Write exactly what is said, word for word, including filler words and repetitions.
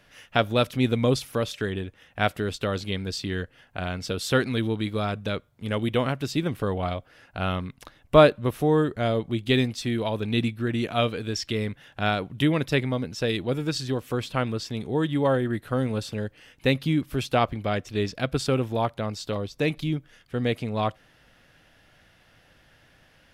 have left me the most frustrated after a Stars game this year. Uh, and so certainly we'll be glad that, you know, we don't have to see them for a while. Um, But before uh, we get into all the nitty-gritty of this game, uh, do want to take a moment and say, whether this is your first time listening or you are a recurring listener, thank you for stopping by today's episode of Locked On Stars. Thank you for making Locked